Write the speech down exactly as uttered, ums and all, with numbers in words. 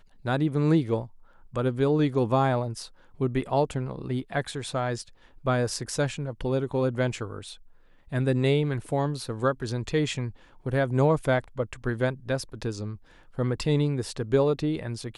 not even legal, but of illegal violence, would be alternately exercised by a succession of political adventurers, and the name and forms of representation would have no effect but to prevent despotism from attaining the stability and security